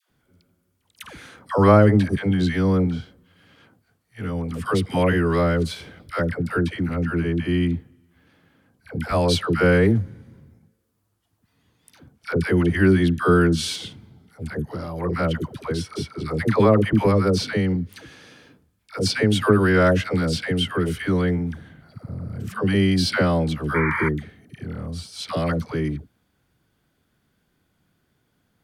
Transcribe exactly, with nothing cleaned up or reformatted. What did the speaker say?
Arriving to, in New Zealand, you know, when the first Maori arrived back in thirteen hundred A D in Palliser Bay, that they would hear these birds and think, wow, what a magical place this is. I think a lot of people have that same, that same sort of reaction, that same sort of feeling. Uh, for me, sounds are very big, you know, sonically.